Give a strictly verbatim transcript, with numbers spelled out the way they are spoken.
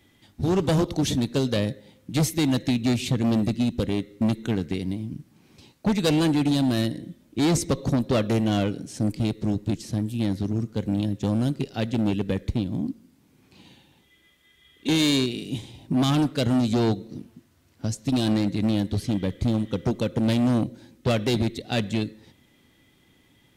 होर बहुत कुछ निकलता है जिस दे नतीजे शर्मिंदगी भरे निकलते हैं। कुछ गल्लां जिहड़ियां मैं इस पक्षों तुहाडे नाल संखेप रूप में साझियां जरूर करनियां चाहुंदा कि अज मिल बैठे हो। ये मान करन योग हस्तियां ने जिन्नियां तुसीं बैठे हो, घट्टो घट्ट मैनूं तुहाडे विच अज